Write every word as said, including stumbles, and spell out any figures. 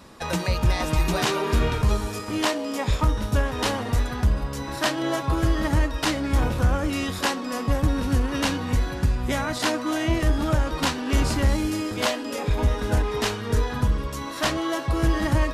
ياللي حبها خلى كل هالدنيا ضايع، خلى قلبي يعشق ويهوى كل شيء.